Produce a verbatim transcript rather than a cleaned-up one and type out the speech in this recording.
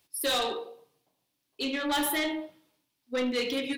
So in your lesson, when they give you